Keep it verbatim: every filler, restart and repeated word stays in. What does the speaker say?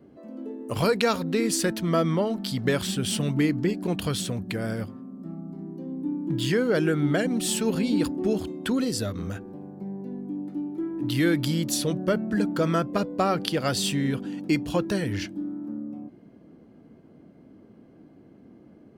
Regardez cette maman qui berce son bébé contre son cœur. Dieu a le même sourire pour tous les hommes. Dieu guide son peuple comme un papa qui rassure et protège.